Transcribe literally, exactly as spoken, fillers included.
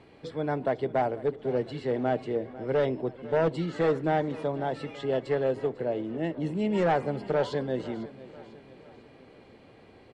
Wyszły nam takie barwy, które dzisiaj macie w ręku, bo dzisiaj z nami są nasi przyjaciele z Ukrainy i z nimi razem straszymy zimę.